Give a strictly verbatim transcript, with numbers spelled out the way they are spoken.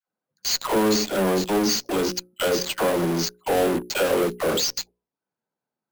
Scores and results list best Germans goal tally first.